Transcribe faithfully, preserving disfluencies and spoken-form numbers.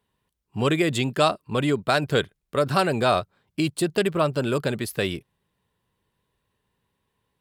మొరిగే జింక మరియు పాంథర్ ప్రధానంగా ఈ చిత్తడి ప్రాంతంలో కనిపిస్తాయి.